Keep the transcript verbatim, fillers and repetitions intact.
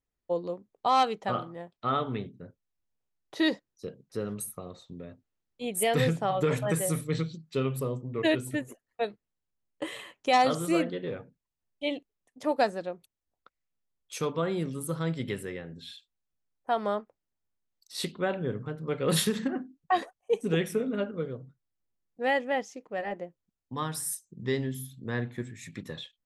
Oğlum. A A, vitamini. A mıydı? Tüh. Ca- canımız sağ olsun be. İyi canın sağ olsun Dörtte hadi. sıfır. Canım sağ olsun, dörtte Dörtte sıfır. sıfır. Hazırsan Gelsin. geliyor. Gel- Çok hazırım. Çoban yıldızı hangi gezegendir? Tamam. Şık vermiyorum. Hadi bakalım. Direkt söyle, hadi bakalım. Ver ver şık ver hadi. Mars, Venüs, Merkür, Jüpiter.